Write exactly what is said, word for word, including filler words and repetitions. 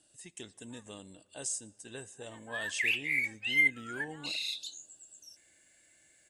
Tikkelt-nniḍen ass n tlata u ɛecrin deg yulyu